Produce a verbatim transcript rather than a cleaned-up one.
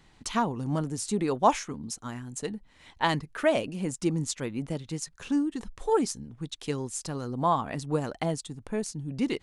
"Towel in one of the studio washrooms," I answered, "and Craig has demonstrated that it is a clue to the poison which killed Stella Lamar as well as to the person who did it."